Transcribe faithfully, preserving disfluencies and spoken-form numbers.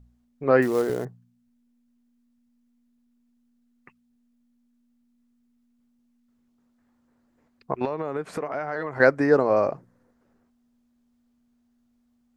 ايوه ايوه. والله انا نفسي اروح اي حاجه من الحاجات دي. انا